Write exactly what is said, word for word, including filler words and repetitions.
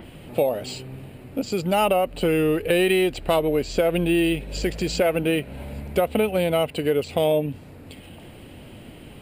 for us. This is not up to eighty, it's probably seventy, sixty, seventy. Definitely enough to get us home.